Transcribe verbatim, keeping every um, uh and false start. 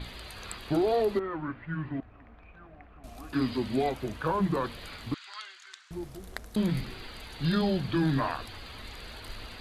For all their refusal of lawful conduct, you do not.